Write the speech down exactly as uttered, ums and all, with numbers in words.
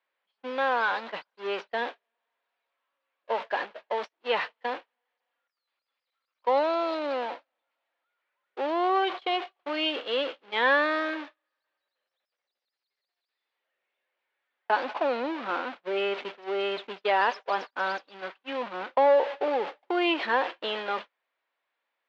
Nanga fiesta o canta o yaka con uche kui ña kan kun ha we we ya kwan a ino kyu ha o u kui ha ino